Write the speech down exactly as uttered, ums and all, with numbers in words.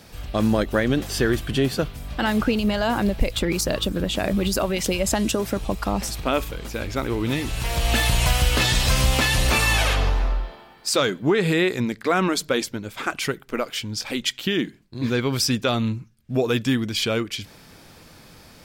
I'm Mike Raymond, series producer. And I'm Queenie Miller. I'm the picture researcher for the show, which is obviously essential for a podcast. Perfect. Yeah, exactly what we need. So we're here in the glamorous basement of Hat Trick Productions H Q. Mm. They've obviously done what they do with the show, which is